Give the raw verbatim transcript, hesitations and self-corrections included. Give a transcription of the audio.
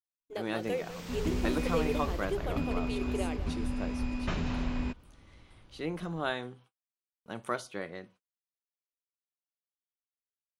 I mean, I think, like, look how many hog breads I got from her. She was, she was tight, sweet. She didn't come home. I'm frustrated.